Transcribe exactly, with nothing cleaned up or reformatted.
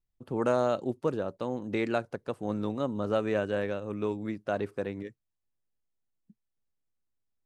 थोड़ा ऊपर जाता हूँ, डेढ़ लाख तक का फोन लूंगा, मजा भी आ जाएगा और लोग भी तारीफ करेंगे।